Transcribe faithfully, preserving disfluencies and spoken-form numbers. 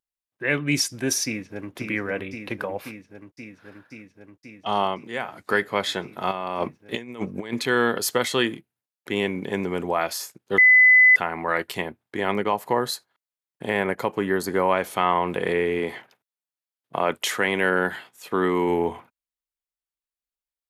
at least this season to be ready to golf? Um, yeah, great question. Uh, in the winter, especially being in the Midwest, there's a time where I can't be on the golf course. And a couple years ago, I found a, a trainer through